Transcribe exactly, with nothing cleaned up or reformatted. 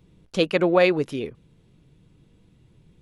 Take it away with you.